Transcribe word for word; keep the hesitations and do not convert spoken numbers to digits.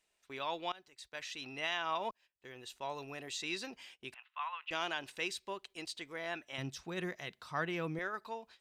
we all want, especially now during this fall and winter season. You can follow John on Facebook, Instagram, and Twitter at Cardio Miracle.